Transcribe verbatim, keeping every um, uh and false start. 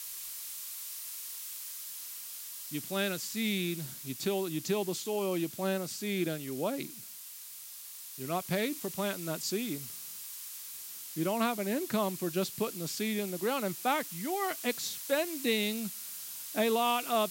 You plant a seed, you till, you till the soil, you plant a seed, and you wait. You're not paid for planting that seed. You don't have an income for just putting the seed in the ground. In fact, you're expending a lot of